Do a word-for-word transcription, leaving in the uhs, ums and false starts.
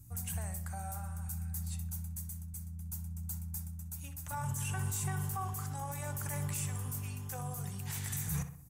Czekać i patrzeć się w okno jak Reksiu i Doli.